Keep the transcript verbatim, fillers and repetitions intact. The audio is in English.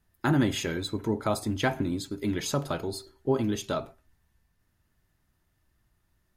Anime shows were broadcast in Japanese with English subtitles or English dub.